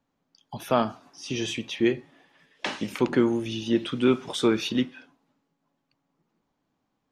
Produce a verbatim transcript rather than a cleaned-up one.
Enfin, si je suis tué, il faut que vous viviez tous deux pour sauver Philippe.